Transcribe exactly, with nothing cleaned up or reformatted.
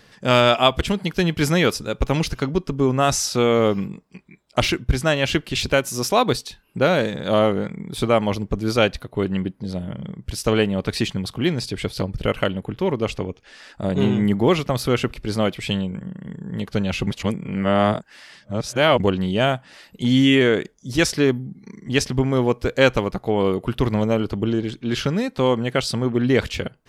А почему-то никто не признается, да? Потому что как будто бы у нас ошиб... признание ошибки считается за слабость, да, а сюда можно подвязать какое-нибудь, не знаю, представление о токсичной маскулинности, вообще в целом патриархальную культуру, да, что вот mm. не, не гоже там свои ошибки признавать, вообще не, никто не ошибся, а боль не я. И если, если бы мы вот этого такого культурного налета были лишены, то, мне кажется, мы бы легче